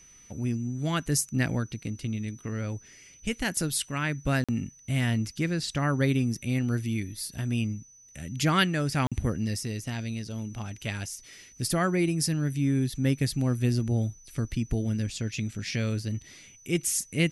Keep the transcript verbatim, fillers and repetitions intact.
We want this network to continue to grow. Hit that subscribe button and give us star ratings and reviews. I mean, John knows how important this is, having his own podcast. The star ratings and reviews make us more visible for people when they're searching for shows, and it's it's